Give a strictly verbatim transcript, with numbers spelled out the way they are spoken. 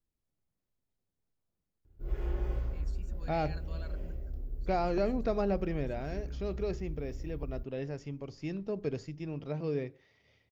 Eh, sí se podría llegar Ah, a toda la respuesta. Sí, claro, a mí me gusta más la sí, primera, ¿eh? Yo no creo que sea impredecible por naturaleza cien por ciento, pero sí tiene un rasgo de